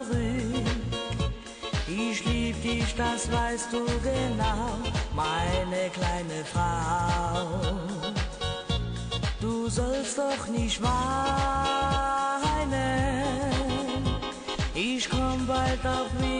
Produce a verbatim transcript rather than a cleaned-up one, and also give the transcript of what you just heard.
Ich lieb dich, das weißt du genau, meine kleine Frau. Du sollst doch nicht weinen, ich komm bald auf mich.